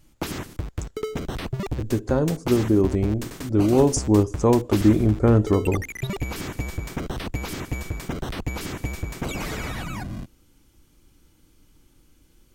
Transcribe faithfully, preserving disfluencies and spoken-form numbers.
At the time of their building, the walls were thought to be impenetrable.